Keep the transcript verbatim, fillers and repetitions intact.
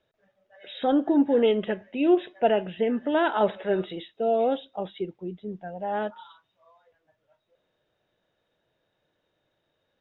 Són components actius, per exemple, els transistors, els circuits integrats.